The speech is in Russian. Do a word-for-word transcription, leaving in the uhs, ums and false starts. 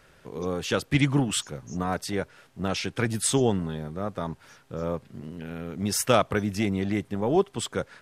сейчас перегрузка на те наши традиционные, да, там, места проведения летнего отпуска,